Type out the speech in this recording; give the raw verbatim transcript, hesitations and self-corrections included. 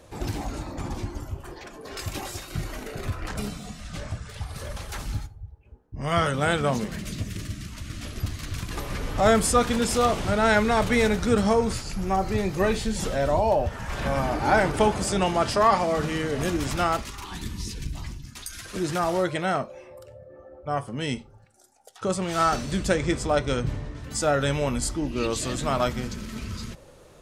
Alright, landed on me. I am sucking this up, and I am not being a good host. I'm not being gracious at all. Uh, I am focusing on my try-hard here, and it is not... It is not working out. Not for me. Because, I mean, I do take hits like a Saturday morning schoolgirl, so it's not like it...